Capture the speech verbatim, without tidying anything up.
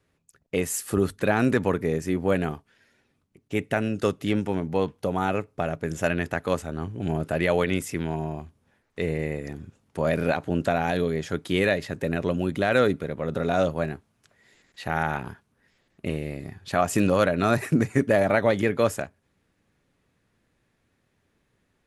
Es frustrante porque decís, bueno, ¿qué tanto tiempo me puedo tomar para pensar en estas cosas, ¿no? Como estaría buenísimo eh, poder apuntar a algo que yo quiera y ya tenerlo muy claro, y pero por otro lado, bueno, ya, eh, ya va siendo hora, ¿no? De, de- de agarrar cualquier cosa.